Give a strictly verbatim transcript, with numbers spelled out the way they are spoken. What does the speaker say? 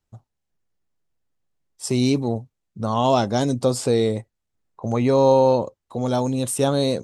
Sí, pues. No, bacán. Entonces, como yo, como la universidad me,